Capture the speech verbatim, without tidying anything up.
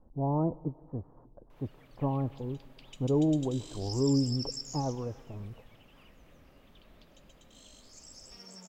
Why is this this driver that always ruined everything?